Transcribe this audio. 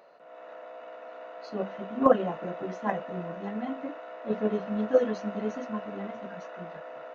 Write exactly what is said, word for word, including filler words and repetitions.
Su objetivo era propulsar primordialmente el florecimiento de los intereses materiales de Castilla.